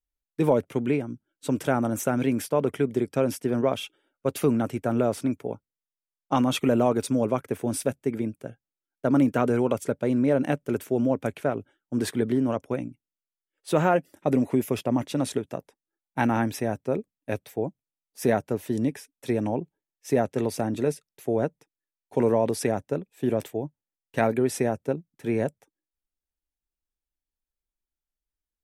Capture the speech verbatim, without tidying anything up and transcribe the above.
Det var ett problem som tränaren Sam Ringstad och klubbdirektören Steven Rush var tvungna att hitta en lösning på. Annars skulle lagets målvakter få en svettig vinter, där man inte hade råd att släppa in mer än ett eller två mål per kväll om det skulle bli några poäng. Så här hade de sju första matcherna slutat. Anaheim Seattle ett två, Seattle Phoenix tre noll, Seattle Los Angeles två ett, Colorado Seattle fyra två, Calgary Seattle tre ett,